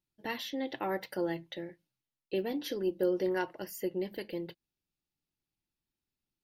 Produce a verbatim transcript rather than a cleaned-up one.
A passionate art collector, eventually building up a significant